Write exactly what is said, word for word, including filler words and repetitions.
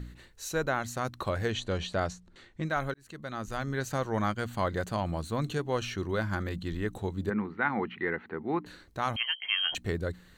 سه درصد کاهش داشته است. این در حالی است که به نظر می‌رسد رونق فعالیت آمازون که با شروع همه‌گیری کووید نوزده اوج گرفته بود در پیدا